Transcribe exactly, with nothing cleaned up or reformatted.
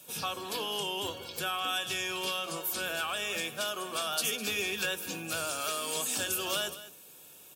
الروح تعالي وارفعيها الراس، جميلتنا وحلوة